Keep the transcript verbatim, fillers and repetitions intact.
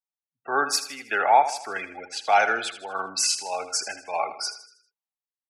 Birds feed their offspring with spiders, worms, slugs, and bugs.